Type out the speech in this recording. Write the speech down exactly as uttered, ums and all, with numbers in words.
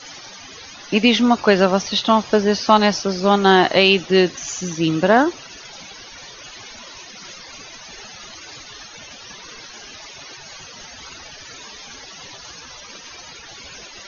E diz-me uma coisa, vocês estão a fazer só nessa zona aí de, de Sesimbra?